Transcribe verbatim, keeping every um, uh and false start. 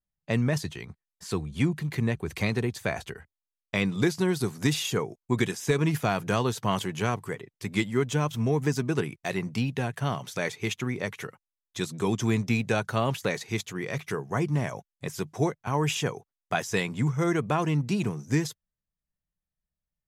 and messaging so you can connect with candidates faster. And listeners of this show will get a seventy-five dollars sponsored job credit to get your jobs more visibility at Indeed.com slash History Extra. Just go to Indeed.com slash History Extra right now and support our show by saying you heard about Indeed on this